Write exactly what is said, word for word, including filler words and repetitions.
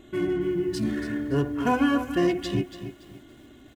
The perfect